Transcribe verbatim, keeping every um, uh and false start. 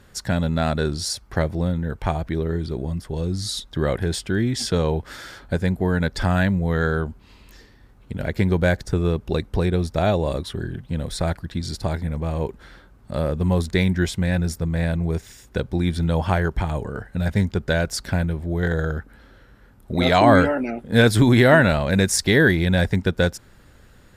It's kind of not as prevalent or popular as it once was throughout history. So I think we're in a time where, you know, I can go back to the like Plato's dialogues where, you know, Socrates is talking about uh, the most dangerous man is the man with that believes in no higher power. And I think that that's kind of where we that's are. Who we are now. That's who we are now. And it's scary. And I think that that's